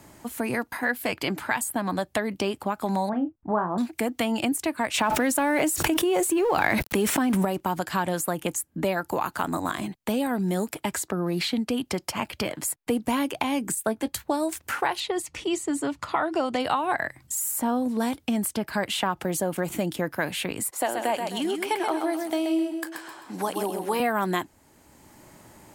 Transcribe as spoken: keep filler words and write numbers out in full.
For your perfect impress them on the third date guacamole? Well, good thing Instacart shoppers are as picky as you are. They find ripe avocados like it's their guac on the line. They are milk expiration date detectives. They bag eggs like the twelve precious pieces of cargo they are. So let Instacart shoppers overthink your groceries so, so that, that you, you can, can overthink, overthink what you'll wear on that